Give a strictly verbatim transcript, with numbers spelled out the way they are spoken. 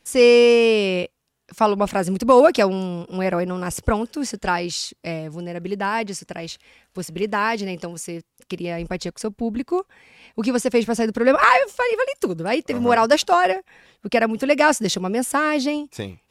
Você falou uma frase muito boa, que é um, um herói não nasce pronto. Isso traz é, vulnerabilidade, isso traz possibilidade, né? Então você cria empatia com o seu público. O que você fez pra sair do problema? Ah, eu falei, falei tudo. Aí teve uhum. moral da história, o que era muito legal. Você deixou uma mensagem. Sim.